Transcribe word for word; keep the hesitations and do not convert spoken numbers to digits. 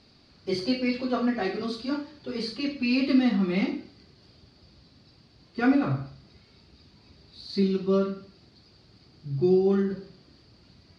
इसके पेट को जब हमने डायग्नोस किया तो इसके पेट में हमें क्या मिला, सिल्वर, गोल्ड,